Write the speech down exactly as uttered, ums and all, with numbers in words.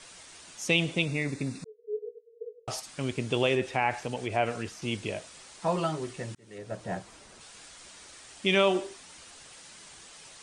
Same thing here. We can and we can delay the tax on what we haven't received yet. How long we can delay the tax? You know,